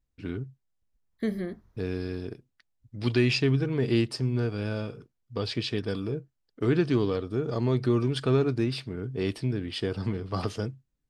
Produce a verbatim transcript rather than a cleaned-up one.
Hı hı. Ee, Bu değişebilir mi eğitimle veya başka şeylerle? Öyle diyorlardı ama gördüğümüz kadar da değişmiyor. Eğitim de bir işe yaramıyor bazen.